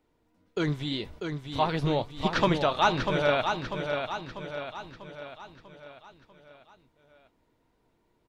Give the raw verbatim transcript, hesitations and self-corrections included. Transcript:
Irgendwie, irgendwie. Frage ist nur, wie komme ich da ran? Komm ich da ran? Komm ich da ran? Komm ich da ran? Komm ich da ran? Komm ich da ran?